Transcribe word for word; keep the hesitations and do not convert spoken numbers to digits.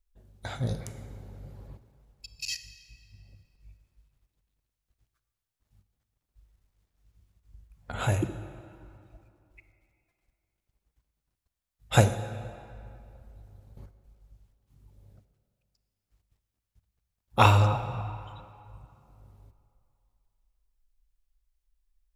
はい。はい。はい。あ